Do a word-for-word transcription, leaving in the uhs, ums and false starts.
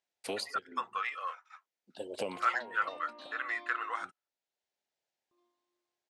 في وسط ال... طريقه تبقى متحول. ترمي ترمي الواحد